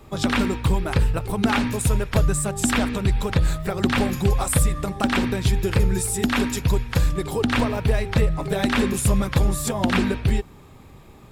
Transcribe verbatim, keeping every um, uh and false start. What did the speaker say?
Moi j'appelle le commun, la première intention n'est pas de satisfaire ton écoute. Faire le bongo acide dans ta cour d'un jus de rime lucide que tu écoutes. Les gros pas la vérité, en vérité nous sommes inconscients, mais le pire